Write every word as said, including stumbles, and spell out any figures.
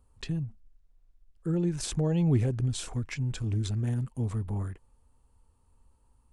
ten. Early this morning we had the misfortune to lose a man overboard.